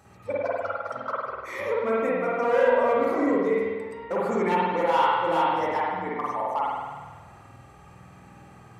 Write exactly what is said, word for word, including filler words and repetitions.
มันติดประตูเออไม่ค่อยอยู่จริงแล้วคือนะเวลาเวลามีอาจารย์คนอื่นมาขอฟัง